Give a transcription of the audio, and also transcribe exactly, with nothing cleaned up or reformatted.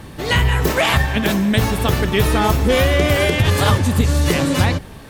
Let it rip! And then make the sucker disappear. Don't you sit there slack?